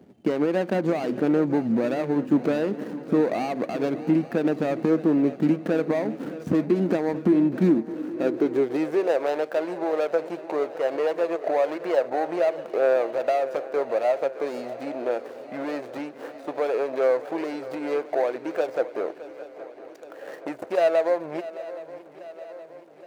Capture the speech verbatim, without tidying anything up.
Camera का जो icon है वो बड़ा हो चुका है। तो आप अगर क्लिक करना चाहते हो तो उनमें क्लिक कर पाओ। Setting come up to include, तो जो रीजन है मैंने कल ही बोला था कि कैमरा का जो क्वालिटी है वो भी आप घटा सकते हो, बढ़ा सकते हो, H D, U H D, super जो फुल एच डी ये क्वालिटी कर सकते हो। इसके अलावा